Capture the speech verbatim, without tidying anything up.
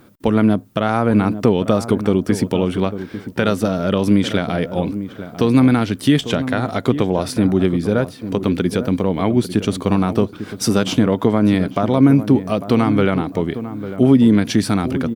Podľa mňa práve nad tou otázkou, ktorú ty si položila, teraz rozmýšľa aj on. To znamená, že tiež čaká, ako to vlastne bude vyzerať po tom tridsiateho prvého auguste, čo skoro na to sa začne rokovanie parlamentu a to nám veľa nápovie. Uvidíme, či sa napríklad